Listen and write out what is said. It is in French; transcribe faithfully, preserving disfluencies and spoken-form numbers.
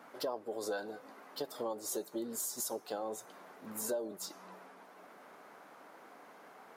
Gare Bourzane, quatre-vingt-dix-sept mille six cent quinze Dzaoudzi